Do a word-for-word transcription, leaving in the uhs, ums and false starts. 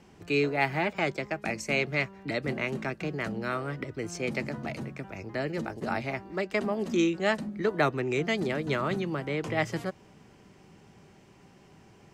Kêu ra hết ha cho các bạn xem ha, để mình ăn coi cái nào ngon á, để mình share cho các bạn để các bạn đến các bạn gọi ha. Mấy cái món chiên á, lúc đầu mình nghĩ nó nhỏ nhỏ nhưng mà đem ra sao nó